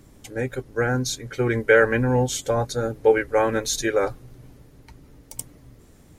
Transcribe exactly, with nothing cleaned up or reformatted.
Makeup brands including Bare Minerals, Tarte, Bobbi Brown and Stila.